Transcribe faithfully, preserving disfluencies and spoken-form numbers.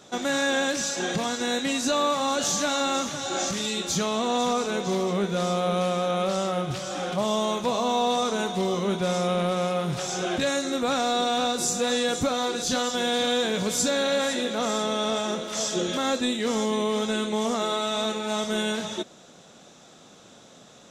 پا نمیذاشتم بیچاره بودم آواره بودم دل بسته پرچم حسینم مدیون محرم